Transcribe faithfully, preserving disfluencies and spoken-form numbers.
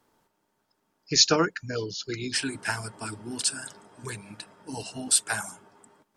Historic mills were usually powered by water, wind, or horse power.